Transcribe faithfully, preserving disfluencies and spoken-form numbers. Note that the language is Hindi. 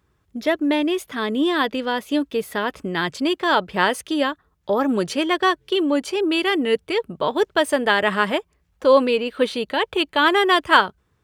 जब मैंने स्थानीय आदिवासियों के साथ नाचने का अभ्यास किया और मुझे लगा कि मुझे मेरा नृत्य बहुत पसंद आ रहा है तो मेरी खुशी का ठिकाना न था।